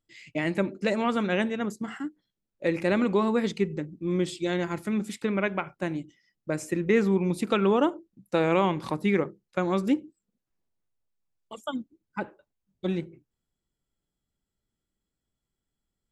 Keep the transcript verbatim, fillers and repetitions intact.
يعني انت تلاقي معظم الاغاني اللي انا بسمعها الكلام اللي جواها وحش جدا، مش يعني عارفين مفيش كلمه راكبه على التانيه، بس البيز والموسيقى اللي ورا طيران خطيره، فاهم قصدي؟ اصلا حد قول لي.